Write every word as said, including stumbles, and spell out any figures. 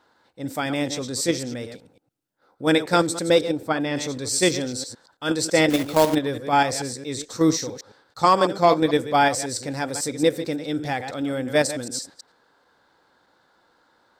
in financial decision-making. When it comes to making financial decisions, understanding cognitive biases is crucial. Common cognitive biases can have a significant impact on your investments.